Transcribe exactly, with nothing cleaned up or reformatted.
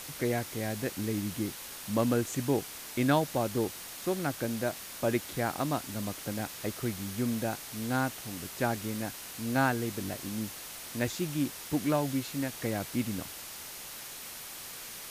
ꯀꯌꯥ ꯀꯌꯥꯗ ꯂꯩꯔꯤꯒꯦ ꯃꯃꯜꯁꯤꯕꯨ ꯏꯅꯥꯎꯄꯥꯗꯣ ꯁꯣꯝ ꯅꯥꯀꯟꯗ ꯄꯔꯤꯈ꯭ꯌꯥ ꯑꯃ ꯉꯃꯛꯇꯅ ꯑꯩꯈꯣꯏꯒꯤ ꯌꯨꯝꯗ ꯉꯥ ꯊꯣꯡꯕ ꯆꯥꯒꯦꯅ ꯉꯥ ꯂꯩꯕ ꯂꯥꯛꯏꯅꯤ ꯉꯁꯤꯒꯤ ꯄꯨꯛꯂꯥꯎꯕꯤꯁꯤꯅ ꯀꯌꯥ ꯄꯤꯔꯤꯅꯣ꯫